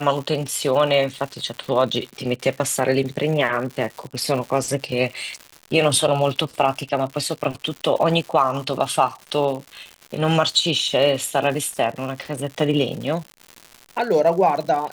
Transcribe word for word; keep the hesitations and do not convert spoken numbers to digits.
manutenzione, infatti cioè tu oggi ti metti a passare l'impregnante, ecco, queste sono cose che io non sono molto pratica, ma poi soprattutto ogni quanto va fatto e non marcisce stare all'esterno una casetta di legno. Allora, guarda,